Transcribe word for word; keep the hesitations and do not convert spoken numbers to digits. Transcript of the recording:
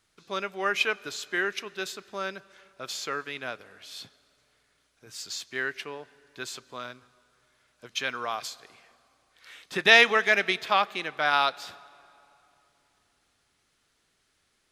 discipline of worship, the spiritual discipline of serving others. It's the spiritual discipline of generosity. Today we're going to be talking about